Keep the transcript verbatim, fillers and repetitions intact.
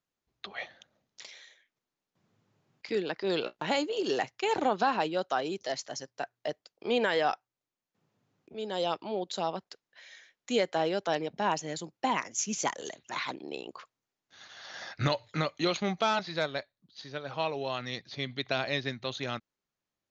Kyllä, kyllä. Hei Ville, kerro vähän jotain itsestäsi, että, että minä, ja, minä ja muut saavat tietää jotain ja pääsee sun pään sisälle vähän niin kuin. No, no jos mun pään sisälle, sisälle haluaa, niin siinä pitää ensin tosiaan